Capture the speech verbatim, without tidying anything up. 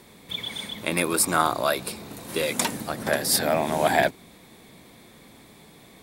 and it was not like decked like that, so I don't know what happened.